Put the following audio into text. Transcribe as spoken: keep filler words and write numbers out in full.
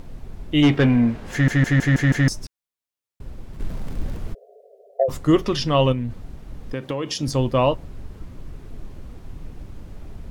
eben für, für, für, für, für, für auf Gürtelschnallen der deutschen Soldaten